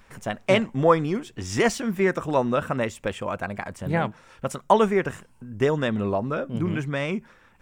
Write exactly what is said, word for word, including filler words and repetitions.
gaat zijn. En, ja. mooi nieuws, zesenveertig landen gaan deze special uiteindelijk uitzenden. Ja. Dat zijn alle veertig deelnemende landen, mm-hmm. doen dus mee.